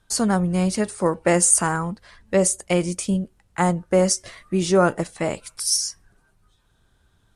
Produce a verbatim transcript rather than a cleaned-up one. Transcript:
Also nominated for Best Sound, Best Editing, and Best Visual Effects.